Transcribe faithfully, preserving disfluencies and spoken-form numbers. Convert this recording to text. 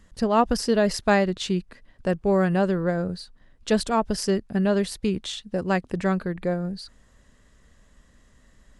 till opposite I spied a cheek that bore another rose, just opposite another speech that like the drunkard goes.